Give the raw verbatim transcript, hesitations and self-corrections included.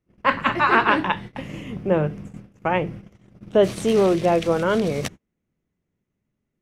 No, it's fine. Let's see what we got going on here.